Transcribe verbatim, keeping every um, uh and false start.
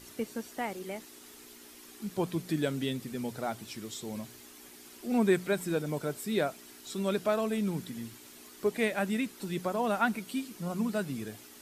spesso sterile? Un po' tutti gli ambienti democratici lo sono. Uno dei prezzi della democrazia sono le parole inutili, poiché ha diritto di parola anche chi non ha nulla da dire.